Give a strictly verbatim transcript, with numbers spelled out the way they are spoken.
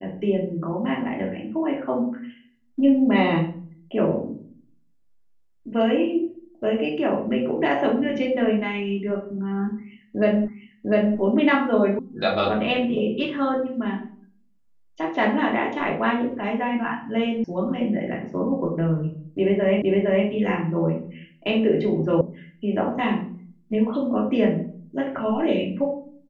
là tiền có mang lại được hạnh phúc hay không. Nhưng mà kiểu với với cái kiểu mình cũng đã sống ở trên đời này được ờ, gần gần bốn mươi năm rồi, Dạ còn vâng. em thì ít hơn, nhưng mà chắc chắn là đã trải qua những cái giai đoạn lên xuống lên rồi lại xuống của cuộc đời. Vì bây giờ em đi làm rồi, em tự chủ rồi, thì rõ ràng nếu không có tiền rất khó để hạnh phúc.